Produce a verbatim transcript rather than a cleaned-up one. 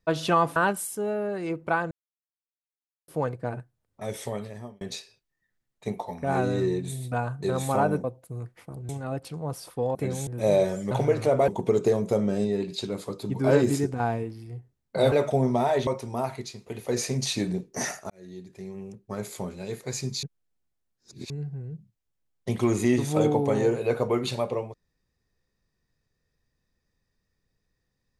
Pode tirar uma fumaça e pra mim, iPhone, cara. iPhone, é, realmente. Tem como. Aí Cara, ele, não dá. Minha ele namorada fala. foto, ela tira umas fotos, tem Ele, um, meu Deus do é, mas como ele céu. trabalha com o tem um também, ele tira foto. E bo- É isso. durabilidade. Aí Ah, olha com imagem, foto marketing, pra ele faz sentido. Aí ele tem um, um iPhone, aí faz sentido. uhum. Eu Inclusive, falei com o companheiro, vou. ele acabou de me chamar pra almoçar.